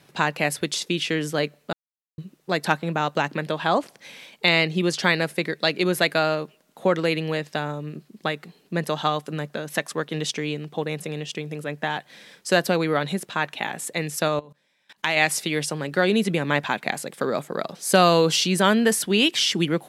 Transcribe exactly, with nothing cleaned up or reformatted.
podcast, which features like um, like talking about Black mental health. And he was trying to figure, like, it was like a correlating with um, like mental health and like the sex work industry and the pole dancing industry and things like that. So that's why we were on his podcast. And so I asked Fierce, I'm like, girl, you need to be on my podcast, like for real, for real. So she's on this week. She, we rec-